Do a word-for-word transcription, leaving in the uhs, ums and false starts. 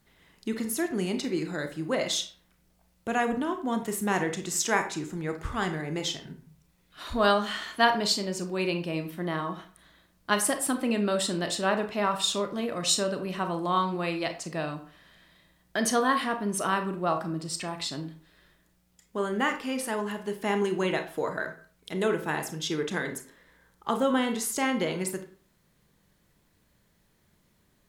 You can certainly interview her if you wish, but I would not want this matter to distract you from your primary mission. Well, that mission is a waiting game for now. I've set something in motion that should either pay off shortly or show that we have a long way yet to go. Until that happens, I would welcome a distraction. Well, in that case, I will have the family wait up for her and notify us when she returns. Although my understanding is that